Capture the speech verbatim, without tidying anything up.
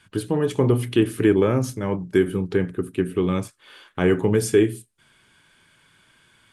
Principalmente quando eu fiquei freelance, né? Eu- Teve um tempo que eu fiquei freelance, aí eu comecei